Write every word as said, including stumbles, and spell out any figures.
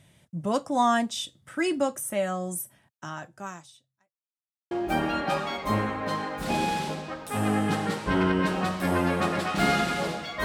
book launch, pre-book sales. Uh, gosh.